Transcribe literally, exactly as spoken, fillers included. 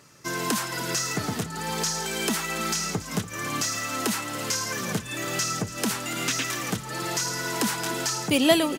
పిల్లలు